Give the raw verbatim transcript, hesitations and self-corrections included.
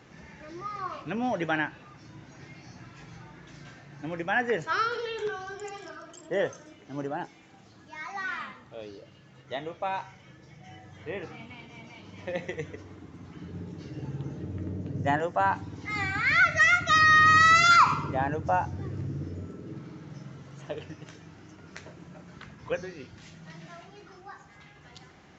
Nemu. Nemu di mana? Nemu di mana, Zil? Zil, nemu di mana? Jalan. Oh iya. Jangan lupa. Zil. Jangan lupa. Ah, sakit. Jangan lupa. Sakit. Kuat tuh sih.